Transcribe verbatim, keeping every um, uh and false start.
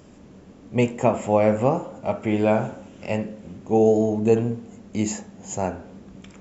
Makeup Forever Aprilia and Golden East Sun